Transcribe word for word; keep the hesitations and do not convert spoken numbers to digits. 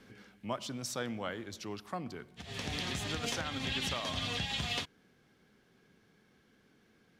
much in the same way as George Crumb did. Listen to the sound of the guitar.